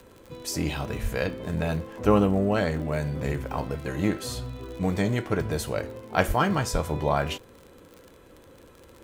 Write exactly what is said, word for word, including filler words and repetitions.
see how they fit, and then throw them away when they've outlived their use. Montaigne put it this way: I find myself obliged